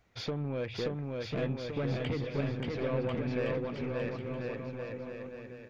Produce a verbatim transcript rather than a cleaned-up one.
Sun worship, sun worship, and when kids, when kids are wanting to